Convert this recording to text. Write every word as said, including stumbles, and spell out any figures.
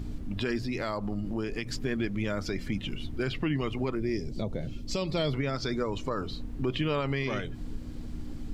Jay-Z album with extended Beyonce features. That's pretty much what it is. Okay. Sometimes Beyonce goes first, but you know what I mean? Right.